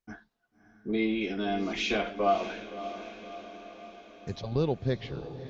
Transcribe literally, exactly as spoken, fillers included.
me, and then my chef Bob. It's a little picture